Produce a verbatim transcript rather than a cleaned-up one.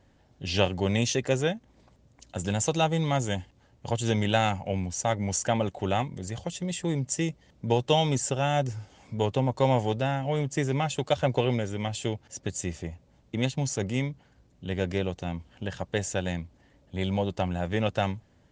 ז'רגוני שכזה, אז לנסות להבין מה זה. יכול להיות שזו מילה או מושג מוסכם על כולם, וזה יכול להיות שמישהו ימציא באותו משרד, באותו מקום עבודה, או ימציא איזה משהו, ככה הם קוראים לזה משהו ספציפי. אם יש מושגים, לגגל אותם, לחפש עליהם, ללמוד אותם, להבין אותם,